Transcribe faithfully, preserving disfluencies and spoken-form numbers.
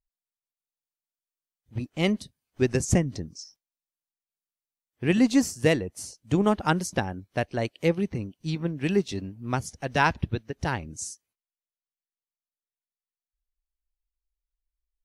We end with the sentence. Religious zealots do not understand that, like everything, even religion must adapt with the times.